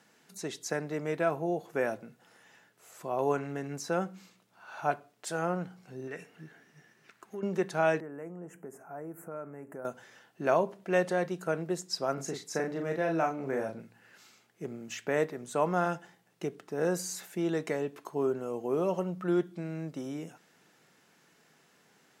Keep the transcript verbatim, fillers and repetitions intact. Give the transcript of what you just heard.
fünfzig Zentimeter hoch werden. Frauenminze hat äh, ungeteilte, länglich bis eiförmige Laubblätter, die können bis zwanzig Zentimeter lang werden. Im Spät im Sommer gibt es viele gelbgrüne Röhrenblüten, die